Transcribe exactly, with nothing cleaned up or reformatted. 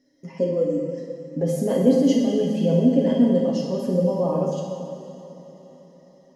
حلوة دي، بس ما قدرتش أكمّل فيها، ممكن أنا من الأشخاص اللي ما باعرفش